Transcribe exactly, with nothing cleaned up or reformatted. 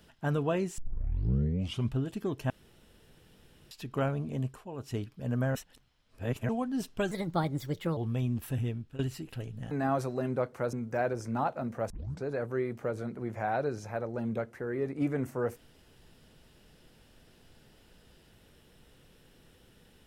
and the ways from political campaigns to growing inequality in America. What does President Biden's withdrawal mean for him politically now? Now, as a lame duck president, that is not unprecedented. Every president that we've had has had a lame duck period, even for a